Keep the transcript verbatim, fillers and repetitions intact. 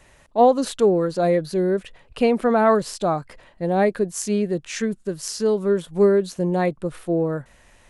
All the stores, I observed, came from our stock, and I could see the truth of Silver's words the night before.